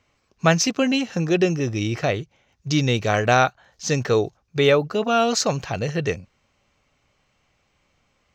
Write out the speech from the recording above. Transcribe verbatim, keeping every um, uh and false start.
मानसिफोरनि होंगो-दोंगो गैयैखाय दिनै गार्डआ जोंखौ बेयाव गोबाव सम थानो होदों।